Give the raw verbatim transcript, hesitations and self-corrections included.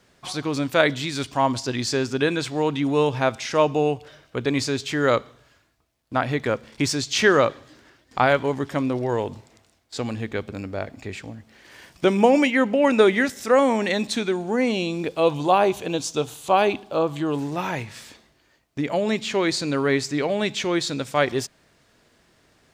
obstacles. In fact, Jesus promised it. He says that in this world you will have trouble, but then he says, cheer up, not hiccup. He says, cheer up, I have overcome the world. Someone hiccup in the back, in case you're wondering. The moment you're born, though, you're thrown into the ring of life, and it's the fight of your life. The only choice in the race, the only choice in the fight is